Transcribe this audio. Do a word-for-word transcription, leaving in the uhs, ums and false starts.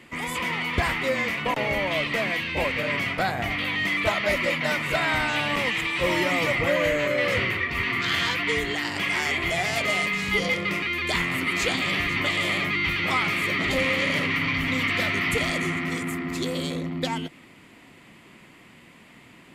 Back and forth and forth and back. Stop making them sounds. Oh, your way. I be like, I love that shit. Got some change, man. Want some head. Need to go to Teddy's, get some jam.